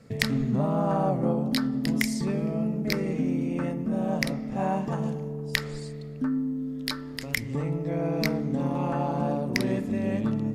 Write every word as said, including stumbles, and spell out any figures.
Tomorrow will soon be in the past, but linger not within.